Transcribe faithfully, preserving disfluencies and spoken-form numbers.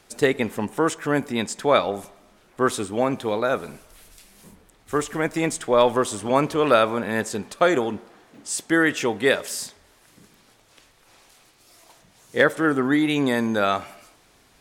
It's taken from First Corinthians twelve, verses one to eleven. First Corinthians twelve, verses one to eleven, and it's entitled Spiritual Gifts. After the reading and uh,